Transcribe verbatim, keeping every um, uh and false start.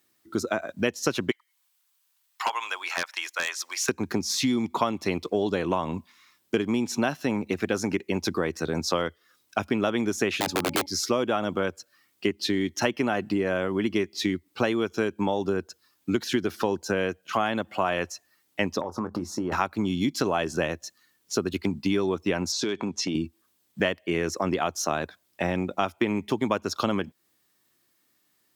because uh, that's such a big problem that we have these days. We sit and consume content all day long, but it means nothing if it doesn't get integrated. And so I've been loving the sessions where we get to slow down a bit, get to take an idea, really get to play with it, mold it, look through the filter, try and apply it, and to ultimately see how can you utilize that so that you can deal with the uncertainty that is on the outside. And I've been talking about this kind of